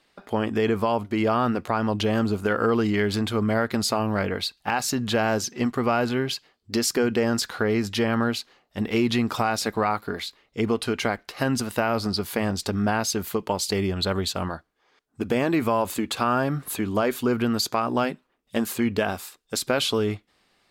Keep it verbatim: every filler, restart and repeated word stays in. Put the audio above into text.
At that point, they'd evolved beyond the primal jams of their early years into American songwriters, acid jazz improvisers, disco dance craze jammers, and aging classic rockers, able to attract tens of thousands of fans to massive football stadiums every summer. The band evolved through time, through life lived in the spotlight, and through death, especially